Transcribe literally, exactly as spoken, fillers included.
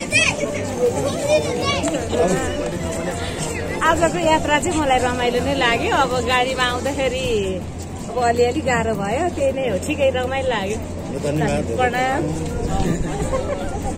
आजको यात्रा चाहिँ मलाई रमाइलो नै लाग्यो। अब गाडीमा आउँदाखेरि अब अलिअलि गाह्रो भयो, त्यही नै हो, ठिकै रमाइलो लाग्यो। प्रणाम।